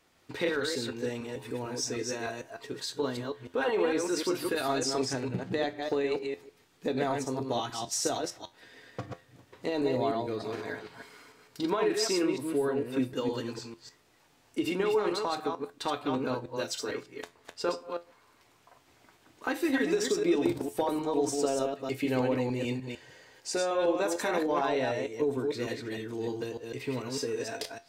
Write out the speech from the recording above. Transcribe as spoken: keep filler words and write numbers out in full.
comparison thing, if you want to say that, to explain. But anyways, this would fit on some kind of back plate that mounts on the box itself. And the alarm goes on there. You might have seen them before in a few buildings. If you know what I'm talk talking about, that's great. So, I figured this would be a fun little setup, if you know what I mean. So, that's kind of why I over-exaggerated a little bit, if you want to say that.